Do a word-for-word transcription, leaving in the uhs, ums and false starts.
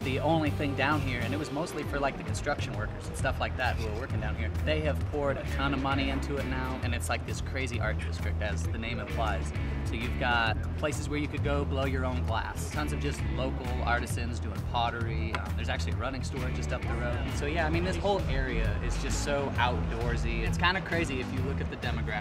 the only thing down here, and it was mostly for like the construction workers and stuff like that who were working down here. They have poured a ton of money into it now, and it's like this crazy art district, as the name implies. So you've got places where you could go blow your own glass. Tons of just local artisans doing pottery. Um, there's actually a running store just up the road. So yeah, I mean, this whole area is just so outdoorsy. It's kind of crazy if you look at the demographics.